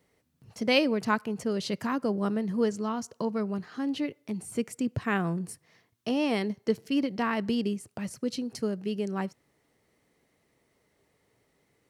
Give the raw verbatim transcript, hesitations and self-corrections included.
Today, we're talking to a Chicago woman who has lost over one hundred sixty pounds and defeated diabetes by switching to a vegan lifestyle.